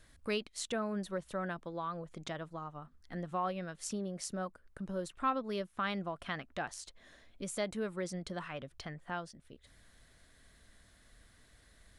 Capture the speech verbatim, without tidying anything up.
Great stones were thrown up along with the jet of lava, and the volume of seeming smoke, composed probably of fine volcanic dust, is said to have risen to the height of ten thousand feet.